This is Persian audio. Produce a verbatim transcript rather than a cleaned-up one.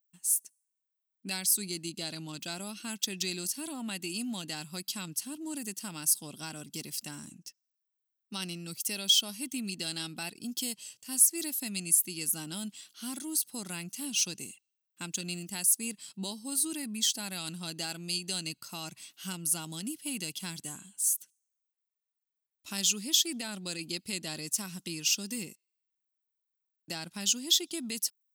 است. در سوی دیگر ماجرا هرچه جلوتر آمده این مادرها کمتر مورد تمسخر قرار گرفتند. من این نکته را شاهدی می‌دانم بر اینکه تصویر فمینیستی زنان هر روز پررنگ‌تر شده. همچنین این تصویر با حضور بیشتر آنها در میدان کار همزمانی پیدا کرده است. پژوهشی درباره پدر تحقیر شده. در پژوهشی که به